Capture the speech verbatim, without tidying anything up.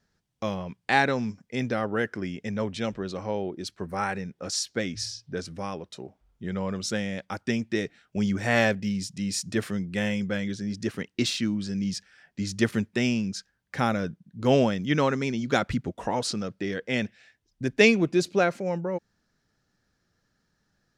Um, Atom indirectly and No Jumper as a whole is providing a space that's volatile. You know what I'm saying? I think that when you have these these different gangbangers and these different issues and these these different things kind of going, you know what I mean? And you got people crossing up there. And the thing with this platform, bro,